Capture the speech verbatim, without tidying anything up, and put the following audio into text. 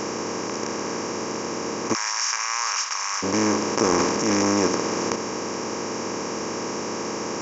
сомневаюсь что он объявил там или нет.